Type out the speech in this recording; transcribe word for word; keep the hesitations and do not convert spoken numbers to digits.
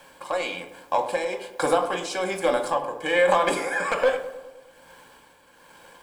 Claim, okay? Because I'm pretty sure he's going to come prepared, honey.